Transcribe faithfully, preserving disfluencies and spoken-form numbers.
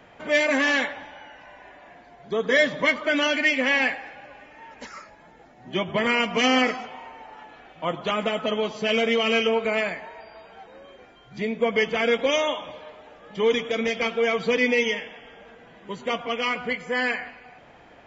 पेड़ हैं, जो देशभक्त नागरिक हैं, जो बड़ा वर्ग और ज्यादातर वो सैलरी वाले लोग हैं, जिनको बेचारे को चोरी करने का कोई अवसर ही नहीं है, उसका पगार फिक्स है,